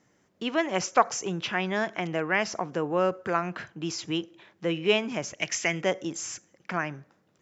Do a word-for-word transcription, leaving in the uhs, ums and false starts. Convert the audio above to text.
even as stocks in China and the rest of the world plunged this week the yuan has extended its climb